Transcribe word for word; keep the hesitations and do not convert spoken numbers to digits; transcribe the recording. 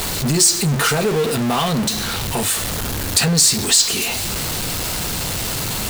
this incredible amount of Tennessee whiskey.